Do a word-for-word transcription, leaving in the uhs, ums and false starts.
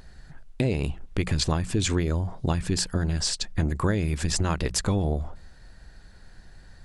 A. Because life is real, life is earnest, and the grave is not its goal.